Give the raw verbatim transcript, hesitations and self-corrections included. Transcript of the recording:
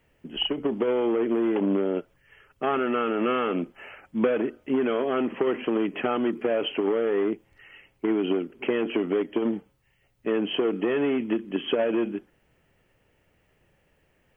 the Super Bowl lately, and uh, on and on and on. But, you know, unfortunately, Tommy passed away. He was a cancer victim. And so Denny d- decided